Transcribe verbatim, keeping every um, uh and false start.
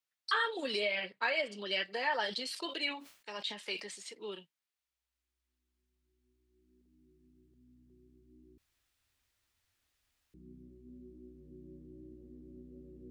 A mulher, a ex-mulher dela descobriu que ela tinha feito esse seguro.